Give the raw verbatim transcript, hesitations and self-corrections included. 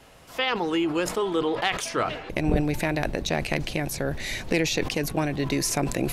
Family with a little extra. And when we found out that Jack had cancer, Leadership Kids wanted to do something